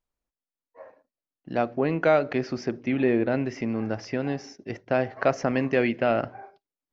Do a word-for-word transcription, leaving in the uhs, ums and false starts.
La cuenca, que es susceptible de grandes inundaciones, está escasamente habitada.